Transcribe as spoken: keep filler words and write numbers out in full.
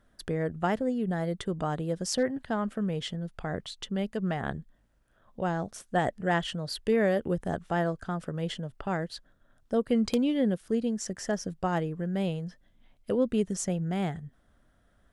spirit vitally united to a body of a certain conformation of parts to make a man, whilst that rational spirit with that vital conformation of parts, though continued in a fleeting successive body, remains, it will be the same man.